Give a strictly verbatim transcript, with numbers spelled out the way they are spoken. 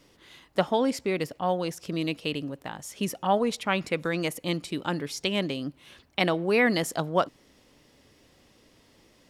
The Holy Spirit is always communicating with us. He's always trying to bring us into understanding and awareness of what